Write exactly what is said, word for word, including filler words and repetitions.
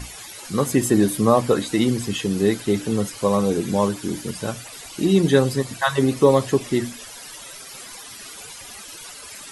Nasıl hissediyorsun? Ne yapıyor? İşte iyi misin şimdi? Keyfin nasıl falan öyle muhabbet ediyorsun sen. İyiyim canım. Senin seninle birlikte olmak çok keyifli.